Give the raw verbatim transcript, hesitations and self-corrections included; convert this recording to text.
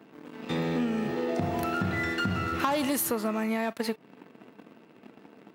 Hmm. Hayırlısı o zaman ya, yapacak.